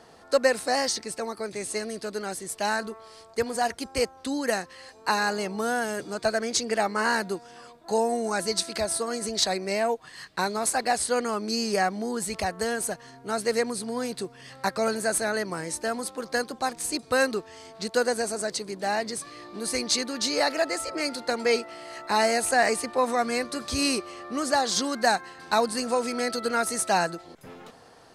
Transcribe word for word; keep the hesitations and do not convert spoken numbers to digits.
Oktoberfest que estão acontecendo em todo o nosso estado. Temos a arquitetura alemã, notadamente em Gramado, com as edificações em Chaimel, a nossa gastronomia, a música, a dança, nós devemos muito à colonização alemã. Estamos, portanto, participando de todas essas atividades no sentido de agradecimento também a, essa, a esse povoamento que nos ajuda ao desenvolvimento do nosso estado.